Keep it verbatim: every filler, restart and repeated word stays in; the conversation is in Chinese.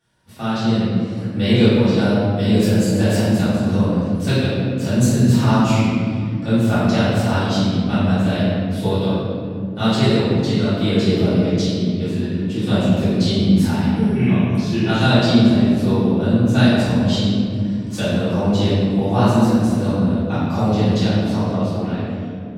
发现每一个国家、每一个城市在成长之后呢，这个层次差距跟房价的差异性慢慢在缩短。然后接着我们进到第二阶段的一个经营，就是去赚取这个经营财。嗯，是。那它的经营财就是说，我们再重新整个空间，活化之城之后呢，把空间的价值创造出来。